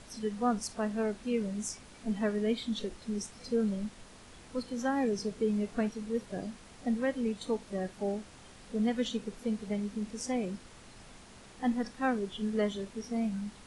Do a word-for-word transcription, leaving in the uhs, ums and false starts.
that at once by her appearance and her relationship to Mister Tilney was desirous of being acquainted with her, and readily talked therefore whenever she could think of anything to say, and had courage and leisure for saying it.